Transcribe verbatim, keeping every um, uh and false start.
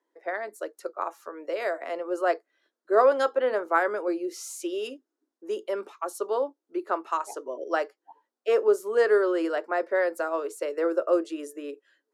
my parents like took off from there. And it was like growing up in an environment where you see the impossible become possible. Like it was literally like my parents, I always say they were the O Gs, the